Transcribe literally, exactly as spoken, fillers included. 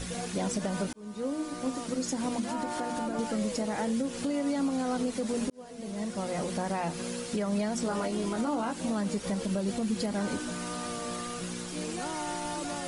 yang sedang berkunjung untuk berusaha menghidupkan kembali pembicaraan nuklir yang mengalami kebuntuan dengan Korea Utara. Pyongyang selama ini menolak melanjutkan kembali pembicaraan itu.